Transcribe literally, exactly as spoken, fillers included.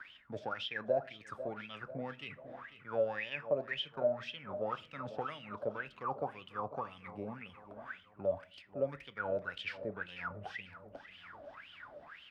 בשעה שידע כי הוא צפוי למוות מיידי, והוא היה יכול לגשת אל האנשים לברך אותם לשלום ולקבל את כל הכבוד וההוקרה המגיעים לו. לא, לא מתקבל על הדעת ששתי בני ים הולכים.